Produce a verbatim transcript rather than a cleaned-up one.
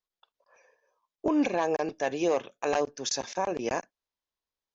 Un rang anterior a l'autocefàlia.